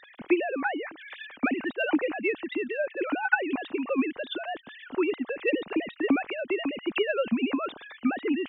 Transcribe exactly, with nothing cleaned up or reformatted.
Pilar Maya manifestaron que nadie se siente Barcelona hay unas cinco mil personas cuyas situaciones tan extrema que no tienen ni siquiera los mínimos más